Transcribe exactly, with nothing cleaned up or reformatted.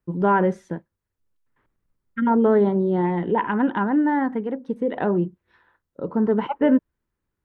ضفدعة لسه. سبحان الله يعني. لا، عمل عملنا تجارب كتير قوي. كنت بحب